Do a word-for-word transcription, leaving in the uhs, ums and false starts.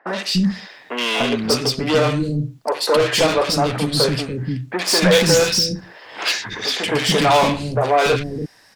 Also das, was wir auf Deutschland, was in Anführungszeichen ein bisschen älter ist, typisch genau, da war